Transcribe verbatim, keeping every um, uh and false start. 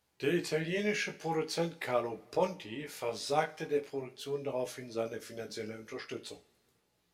Der italienische Produzent Carlo Ponti versagte der Produktion daraufhin seine finanzielle Unterstützung.